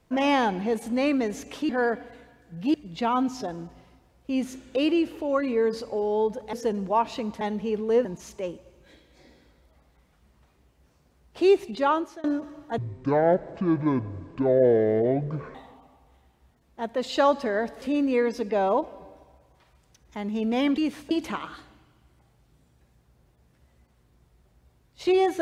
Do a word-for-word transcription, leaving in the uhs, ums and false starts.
man, his name is Keeter Geek Johnson. He's eighty-four years old, as in Washington, he lives in state. Keith Johnson adopted a dog at the shelter fifteen years ago, and he named Keith Vita. She is